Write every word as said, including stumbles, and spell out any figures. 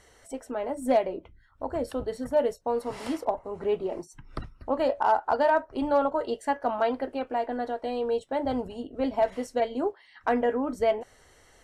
six minus z eight. Okay, so this is the response of these gradients. Okay, uh, अगर आप इन दोनों को एक साथ कंबाइन करके अप्लाई करना चाहते हैं इमेज पे, then we will have this value under root z